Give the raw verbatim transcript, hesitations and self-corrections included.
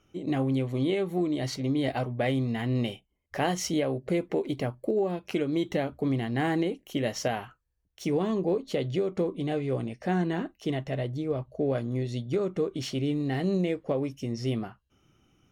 na unyevunyevu ni asilimia arobaini na nne. Kasi ya upepo itakuwa kilomita kumi na nane kila saa. Kiwango cha joto inavyoonekana kinatarajiwa kuwa nyuzi joto ishirini na nne kwa wiki nzima.